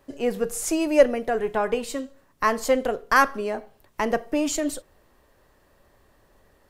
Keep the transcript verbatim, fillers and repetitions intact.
is with severe mental retardation and central apnea, and the patients